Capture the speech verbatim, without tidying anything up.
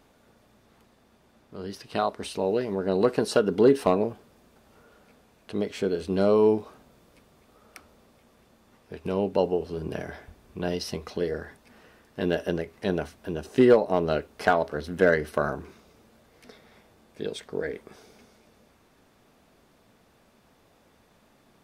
Release the caliper slowly, and we're going to look inside the bleed funnel to make sure there's no there's no bubbles in there, nice and clear, and the and the and the and the feel on the caliper is very firm. Feels great.